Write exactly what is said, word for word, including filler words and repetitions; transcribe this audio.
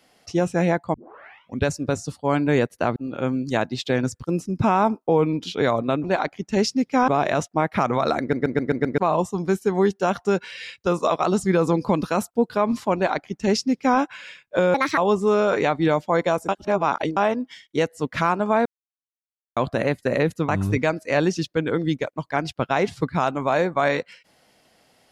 Matthias ja herkommt und dessen beste Freunde, jetzt da, ähm, ja, die stellen das Prinzenpaar und ja, und dann der Agritechniker war erstmal Karneval an. War auch so ein bisschen, wo ich dachte, das ist auch alles wieder so ein Kontrastprogramm von der Agritechniker. Äh, nach Hause, ja, wieder Vollgas, der war ein, jetzt so Karneval. Auch der elfte elfte, sag's dir ganz ehrlich, ich bin irgendwie noch gar nicht bereit für Karneval, weil